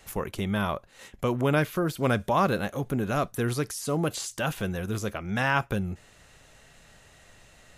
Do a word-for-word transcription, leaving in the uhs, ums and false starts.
before it came out. But when I first, when I bought it and I opened it up, there's like so much stuff in there. There's like a map and